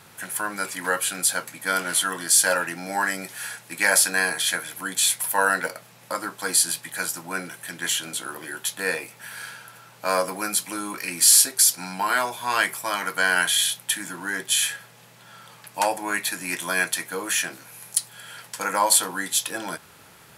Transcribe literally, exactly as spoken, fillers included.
confirmed that the eruptions have begun as early as Saturday morning. The gas and ash have reached far into other places because of the wind conditions earlier today. Uh, the winds blew a six mile high cloud of ash to the ridge all the way to the Atlantic Ocean, but it also reached inland.